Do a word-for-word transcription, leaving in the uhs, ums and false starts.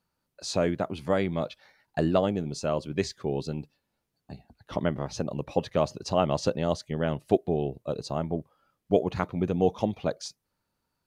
So that was very much aligning themselves with this cause. And I, I can't remember if I said it on the podcast at the time. I was certainly asking around football at the time, well, what would happen with a more complex